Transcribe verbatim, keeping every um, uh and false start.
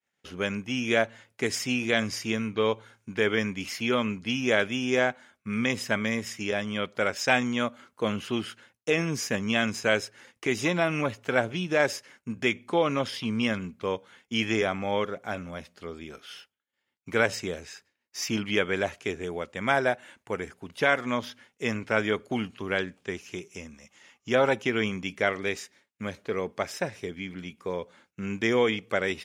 los bendiga, que sigan siendo de bendición día a día, mes a mes y año tras año, con sus enseñanzas que llenan nuestras vidas de conocimiento y de amor a nuestro Dios. Gracias, Silvia Velázquez de Guatemala, por escucharnos en Radio Cultural T G N. Y ahora quiero indicarles nuestro pasaje bíblico de hoy para